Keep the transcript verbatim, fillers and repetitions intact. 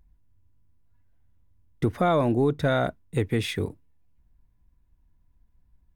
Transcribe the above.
Tufaawa ngota e pecco.